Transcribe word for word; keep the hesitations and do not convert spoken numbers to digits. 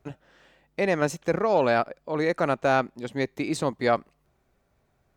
enemmän sitten rooleja. Oli ekana tämä, jos miettii isompia